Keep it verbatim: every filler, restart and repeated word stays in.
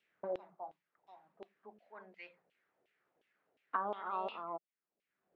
ของของของทุกทุกคนสิเอาเอาเอา